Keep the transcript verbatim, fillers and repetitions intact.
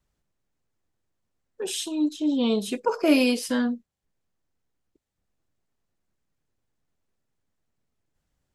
Gente, gente, por que isso?